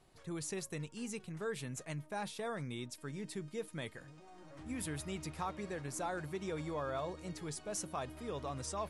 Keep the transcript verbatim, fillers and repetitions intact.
to assist in easy conversions and fast sharing needs for YouTube GIF Maker. Users need to copy their desired video U R L into a specified field on the software